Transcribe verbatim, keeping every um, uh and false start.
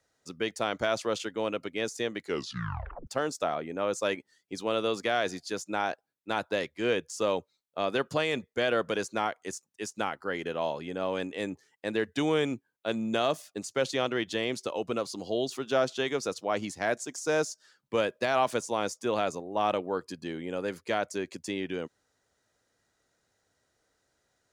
a big time pass rusher going up against him because turnstile, you know, it's like he's one of those guys. He's just not not that good. So uh, they're playing better, but it's not it's it's not great at all, you know, and and and they're doing enough, especially Andre James, to open up some holes for Josh Jacobs. That's why he's had success. But that offensive line still has a lot of work to do. You know, they've got to continue to improve.